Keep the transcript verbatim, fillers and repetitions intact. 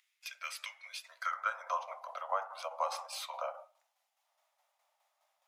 Доступность никогда не должна подрывать безопасность суда.